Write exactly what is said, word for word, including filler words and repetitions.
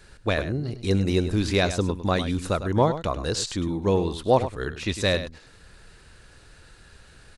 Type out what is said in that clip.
When, in the enthusiasm of my youth, I remarked on this to Rose Waterford, she said,